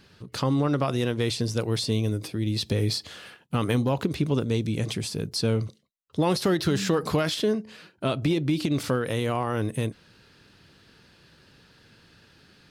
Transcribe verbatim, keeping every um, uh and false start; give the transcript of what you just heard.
Come learn about the innovations that we're seeing in the three D space, um, and welcome people that may be interested. So long story to a short question, uh, be a beacon for A R and, and